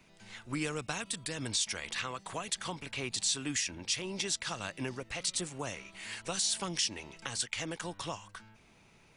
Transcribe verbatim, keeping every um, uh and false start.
We are about to demonstrate how a quite complicated solution changes color in a repetitive way, thus functioning as a chemical clock.